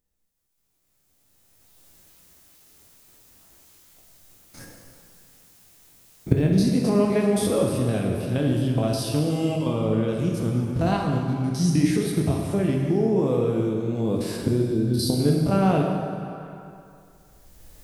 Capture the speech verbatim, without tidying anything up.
Mais la musique est un langage en soi, au final. Au final, les vibrations, euh, le rythme nous parlent, nous disent des choses que parfois les mots euh, ne sont même pas